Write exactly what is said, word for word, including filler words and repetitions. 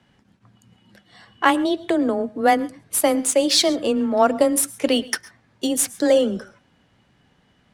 I need to know when Sensation in Morgan's Creek is playing.